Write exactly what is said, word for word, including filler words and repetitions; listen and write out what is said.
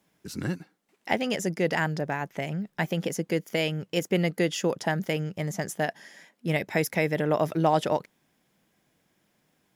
isn't it? I think it's a good and a bad thing. I think it's a good thing. It's been a good short-term thing in the sense that, you know, post-COVID, a lot of large